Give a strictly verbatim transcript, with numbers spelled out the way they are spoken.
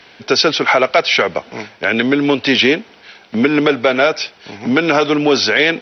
تسلسل حلقات الشعبه، يعني من المنتجين، من الملبنات، من هذو الموزعين،